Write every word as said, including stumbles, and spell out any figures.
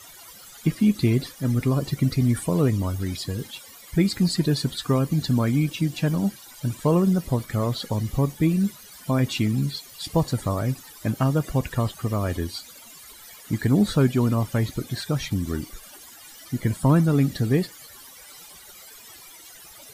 If you did and would like to continue following my research, please consider subscribing to my YouTube channel and following the podcast on Podbean, iTunes, Spotify, and other podcast providers. You can also join our Facebook discussion group. You can find the link to this